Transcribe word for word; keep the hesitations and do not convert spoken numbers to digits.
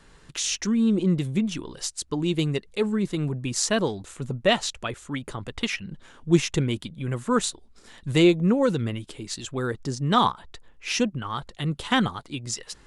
Extreme individualists, believing that everything would be settled for the best by free competition, wish to make it universal. They ignore the many cases where it does not, should not, and cannot exist.